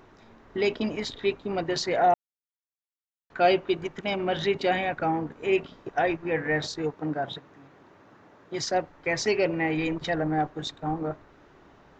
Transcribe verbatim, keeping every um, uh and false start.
लेकिन इस ट्रिक की मदद से आप स्काइप के जितने मर्जी चाहें अकाउंट एक ही आईपी एड्रेस से ओपन कर सकते हैं। ये सब कैसे करना है ये इंशाल्लाह मैं आपको सिखाऊंगा।